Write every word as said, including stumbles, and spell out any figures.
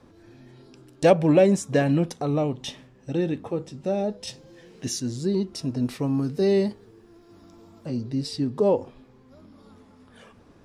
Double lines, they are not allowed. Re-record that. This is it. And then from there, like this you go.